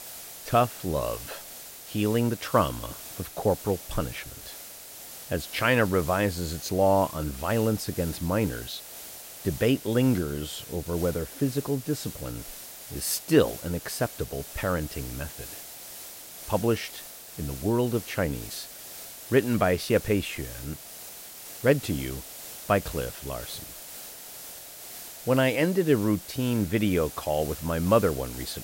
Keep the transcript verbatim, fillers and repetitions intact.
Tough love, healing the trauma of corporal punishment. As China revises its law on violence against minors, debate lingers over whether physical discipline is still an acceptable parenting method. Published in The World of Chinese, written by Xiepei Xuan, read to you by Cliff Larson. When I ended a routine video call with my mother one recent